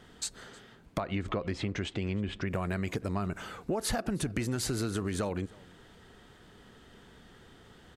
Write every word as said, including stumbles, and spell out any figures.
but you've got this interesting industry dynamic at the moment. What's happened to businesses as a result? In